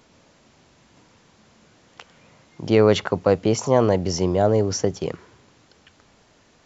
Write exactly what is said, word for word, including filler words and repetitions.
девочка по песне на безымянной высоте